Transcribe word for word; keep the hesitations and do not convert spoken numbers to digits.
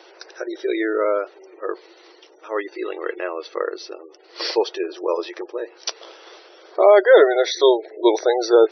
How do you feel you're, uh, or how are you feeling right now as far as um, close to as well as you can play? Uh, good. I mean, there's still little things that